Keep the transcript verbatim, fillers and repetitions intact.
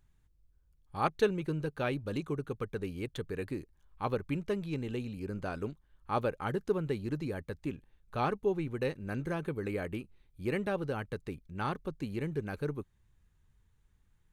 ஆற்றல் மிகுந்த காய் பலி கொடுக்கப்பட்டதை ஏற்ற பிறகு அவர் பின்தங்கிய நிலையில் இருந்தாலும், அவர் அடுத்து வந்த இறுதி ஆட்டத்தில் கார்போவை விட நன்றாக விளையாடி இரண்டாவது ஆட்டத்தை நாற்பத்து இரண்டு நகர்வு.